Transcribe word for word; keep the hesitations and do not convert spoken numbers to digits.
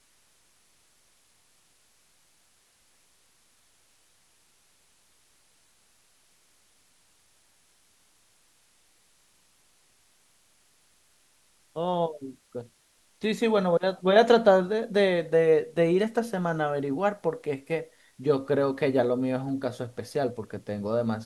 Oh, ok. Sí, sí, bueno, voy a, voy a tratar de, de, de, de ir esta semana a averiguar porque es que yo creo que ya lo mío es un caso especial porque tengo demasiado.